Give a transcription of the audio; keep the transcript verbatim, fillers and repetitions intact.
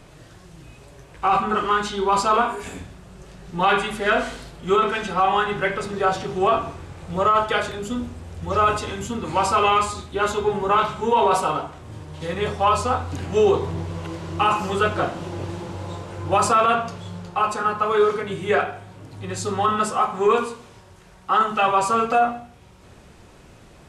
अत दरमान वसाला माजी fail your कन हावान ब्रैकेटस में हुआ मुराद क्या अम मुराद अम सुंद वसालास यह सो गो मुराद हुआ वसाला यानी हौसा वोत अख मुजक्कर वसालत अत तवे योर कन हिया इन सो मोनस अख वोत अंत वसलता